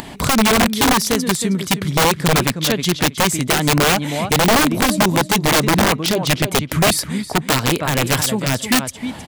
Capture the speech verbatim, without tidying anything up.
Premium qui ne cesse de se multiplier comme avec ChatGPT ces derniers mois et les nombreuses nouveautés de l'abonnement ChatGPT Plus comparé à la version gratuite